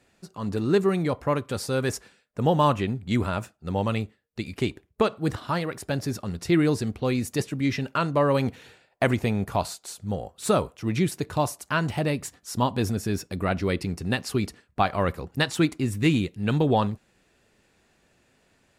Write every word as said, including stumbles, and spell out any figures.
on delivering your product or service, the more margin you have, the more money that you keep. But with higher expenses on materials, employees, distribution, and borrowing, everything costs more. So, to reduce the costs and headaches, smart businesses are graduating to NetSuite by Oracle. NetSuite is the number one